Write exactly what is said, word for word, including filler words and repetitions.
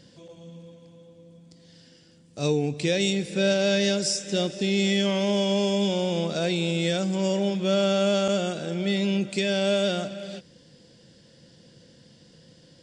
أو كيف يستطيع أن يهرب منك